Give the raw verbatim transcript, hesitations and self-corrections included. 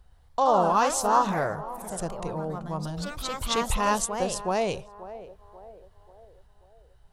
"Oh, I saw her," said the old woman. "She passed this way."